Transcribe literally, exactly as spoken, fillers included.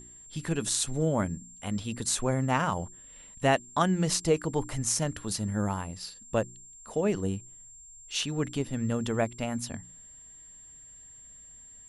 He could have sworn, and he could swear now, that unmistakable consent was in her eyes, but coyly, she would give him no direct answer.